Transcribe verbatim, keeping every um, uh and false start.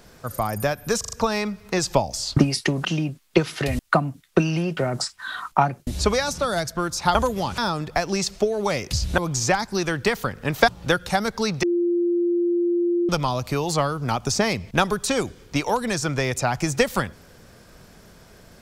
clarified that this claim is false. These totally different, complete drugs are. So we asked our experts how, number one, found at least four ways. Now exactly they're different. In fact, they're chemically different. The molecules are not the same. Number two, the organism they attack is different.